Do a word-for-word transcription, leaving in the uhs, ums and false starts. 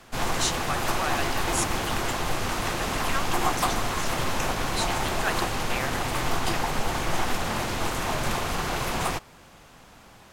She wondered why I didn't speak. But the Count was pleased. She thinks I took care of her.